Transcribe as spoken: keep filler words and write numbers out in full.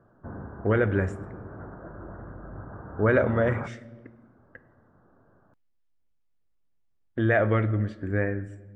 ولا بلاستيك ولا قماش. لا برضو مش ازاز.